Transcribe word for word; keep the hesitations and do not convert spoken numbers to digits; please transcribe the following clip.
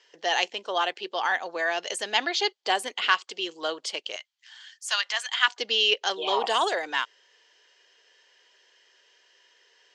that I think a lot of people aren't aware of is a membership doesn't have to be low ticket. So it doesn't have to be a yes. low dollar amount.